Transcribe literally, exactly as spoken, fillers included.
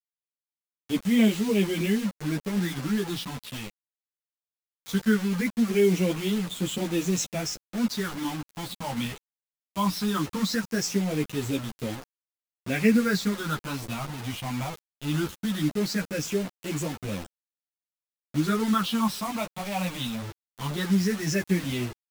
Et puis un jour est venu le temps des grues et des chantiers. Ce que vous découvrez aujourd'hui, ce sont des espaces entièrement transformés, pensés en concertation avec les habitants. La rénovation de la place d'Armes et du Champ de Mars est le fruit d'une concertation exemplaire. Nous avons marché ensemble à travers la ville, organisé des ateliers,